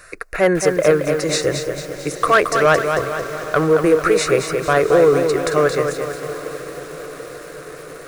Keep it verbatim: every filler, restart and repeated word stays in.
Pens of erudition is quite delightful and will be appreciated by all Egyptologists.